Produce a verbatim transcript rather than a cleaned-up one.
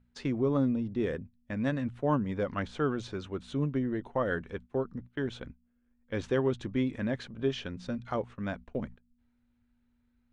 He willingly did, and then informed me that my services would soon be required at Fort McPherson, as there was to be an expedition sent out from that point.